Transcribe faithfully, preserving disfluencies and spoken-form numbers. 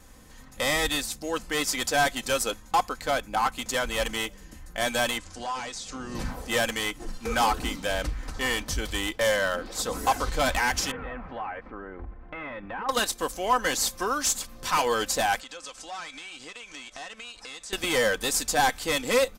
And his fourth basic attack, he does an uppercut, knocking down the enemy, and then he flies through the enemy, knocking them into the air. So uppercut action and fly through. And now let's perform his first power attack. He does a flying knee, hitting the enemy into the air. This attack can hit